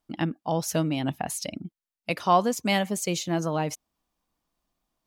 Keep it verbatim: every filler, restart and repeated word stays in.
I'm also manifesting. I call this manifestation as a life.